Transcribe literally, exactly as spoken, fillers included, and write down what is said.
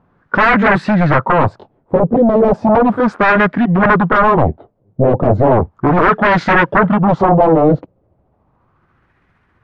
Cláudio Alcides Jackowski foi o primeiro a se manifestar na tribuna do parlamento. Na ocasião, ele reconheceu a contribuição da U E S C